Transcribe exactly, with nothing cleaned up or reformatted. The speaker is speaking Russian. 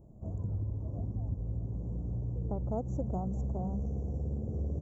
пока цыганская